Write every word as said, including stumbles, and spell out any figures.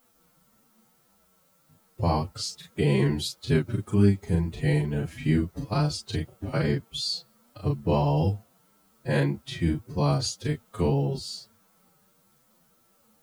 Boxed games typically contain a few plastic pipes, a ball, and two plastic goals.